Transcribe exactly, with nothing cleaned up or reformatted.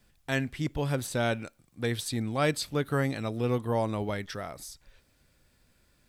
and people have said they've seen lights flickering and a little girl in a white dress.